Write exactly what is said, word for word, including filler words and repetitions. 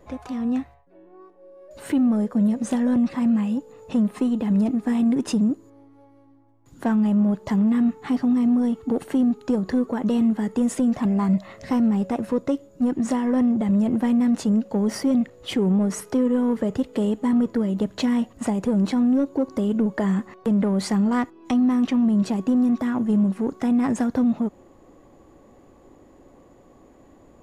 tiếp theo nhé. Phim mới của Nhậm Gia Luân khai máy, Hình Phi đảm nhận vai nữ chính. Vào ngày một tháng năm hai nghìn không trăm hai mươi, bộ phim Tiểu thư Quạ Đen và Tiên sinh Thằn Lằn khai máy tại Vô Tích. Nhậm Gia Luân đảm nhận vai nam chính Cố Xuyên, chủ một studio về thiết kế, ba mươi tuổi, đẹp trai, giải thưởng trong nước quốc tế đủ cả, tiền đồ sáng lạn. Anh mang trong mình trái tim nhân tạo vì một vụ tai nạn giao thông hộp.